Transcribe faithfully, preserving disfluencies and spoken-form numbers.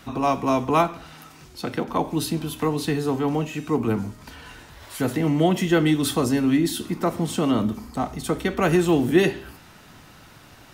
blá, blá, blá. Isso aqui é o cálculo simples para você resolver um monte de problema. Já tem um monte de amigos fazendo isso e está funcionando, tá? Isso aqui é para resolver